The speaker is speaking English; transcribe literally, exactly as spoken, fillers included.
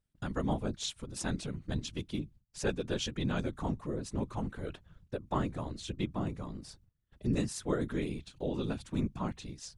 Abramovich, for the center, Mensheviki, said that there should be neither conquerors nor conquered, that bygones should be bygones. In this were agreed all the left-wing parties.